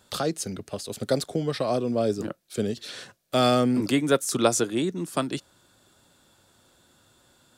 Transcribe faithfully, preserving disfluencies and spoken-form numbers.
dreizehn gepasst, auf eine ganz komische Art und Weise, ja. finde ich. Ähm, Im Gegensatz zu Lasse Reden fand ich